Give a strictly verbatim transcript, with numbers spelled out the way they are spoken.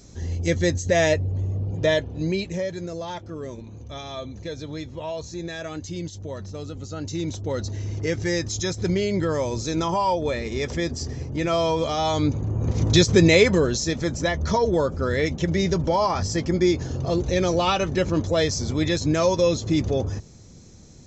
if it's that that meathead in the locker room, um, because we've all seen that on team sports, those of us on team sports, if it's just the mean girls in the hallway, if it's, you know, um, just the neighbors, if it's that coworker, it can be the boss, it can be a, in a lot of different places. We just know those people.